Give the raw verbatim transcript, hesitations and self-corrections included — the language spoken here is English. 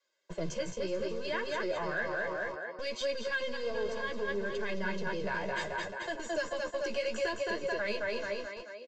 authenticity, and we, we actually are, which we kind of knew the whole time, but we were trying not to be that, so to get acceptance, right?